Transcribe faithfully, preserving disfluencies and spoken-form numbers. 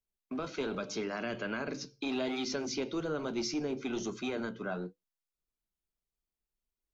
Va fer el batxillerat en Arts i la llicenciatura de Medicina i Filosofia Natural.